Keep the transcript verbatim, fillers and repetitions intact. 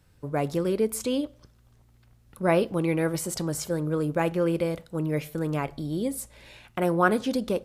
regulated state, right? When your nervous system was feeling really regulated, when you were feeling at ease. And I wanted you to get